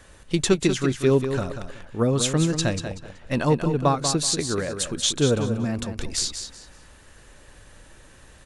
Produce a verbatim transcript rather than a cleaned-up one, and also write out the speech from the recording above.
He took his refilled cup, rose from the table, and opened a box of cigarettes which stood on the mantelpiece.